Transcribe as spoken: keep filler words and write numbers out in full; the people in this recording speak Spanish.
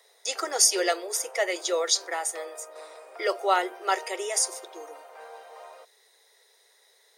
Allí conoció la música de Georges Brassens, lo cual marcaría su futuro.